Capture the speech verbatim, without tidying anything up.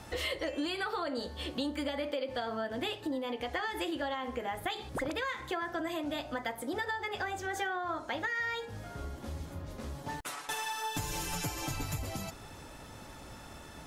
上の方にリンクが出てると思うので、気になる方はぜひご覧ください。それでは今日はこの辺で、また次の動画でお会いしましょう。バイバーイ。